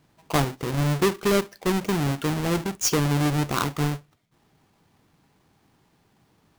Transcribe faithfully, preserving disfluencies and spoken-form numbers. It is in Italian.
colte in un booklet contenuto nella edizione limitata.